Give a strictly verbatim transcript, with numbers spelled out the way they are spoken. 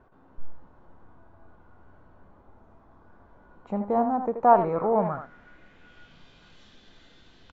чемпионат италии рома